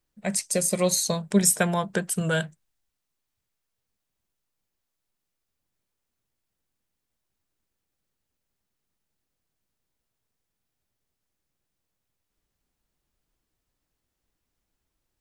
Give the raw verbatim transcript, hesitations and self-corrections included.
Açıkçası Rosso bu liste muhabbetinde.